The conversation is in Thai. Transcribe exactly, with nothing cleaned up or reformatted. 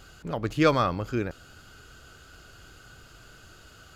ออกไปเที่ยวมาเมื่อคืนเนี่ย